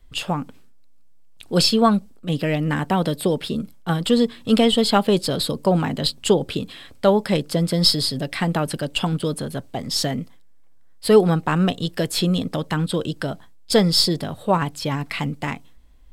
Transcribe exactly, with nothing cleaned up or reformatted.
创。我希望每个人拿到的作品呃，就是应该说消费者所购买的作品都可以真真实实的看到这个创作者的本身，所以我们把每一个青年都当作一个正式的画家看待。